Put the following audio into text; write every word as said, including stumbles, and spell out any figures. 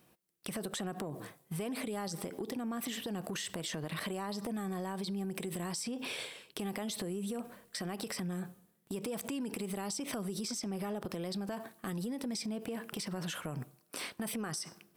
Και θα το ξαναπώ, δεν χρειάζεται ούτε να μάθεις ούτε να ακούσεις περισσότερα. Χρειάζεται να αναλάβεις μια μικρή δράση και να κάνεις το ίδιο ξανά και ξανά. Γιατί αυτή η μικρή δράση θα οδηγήσει σε μεγάλα αποτελέσματα αν γίνεται με συνέπεια και σε βάθος χρόνου. Να θυμάσαι,